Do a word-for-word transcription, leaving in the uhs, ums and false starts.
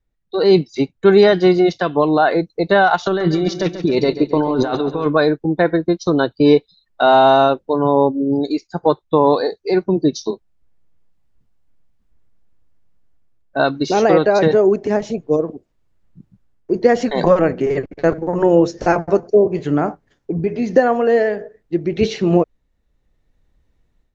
তো এই ভিক্টোরিয়া যে জিনিসটা বললা এ- এটা আসলে জিনিসটা কি? এটা কি কোনো জাদুঘর বা এরকম টাইপের কিছু, নাকি আহ কোনো উম, স্থাপত্য এ- এরকম কিছু? আহ, না বিশেষ না, করে এটা হচ্ছে। একটা ঐতিহাসিক ঘর। ঐতিহাসিক হ্যাঁ। ঘর আর কি, এটা কোনো স্থাপত্য কিছু না। ব্রিটিশদের আমলে, যে ব্রিটিশ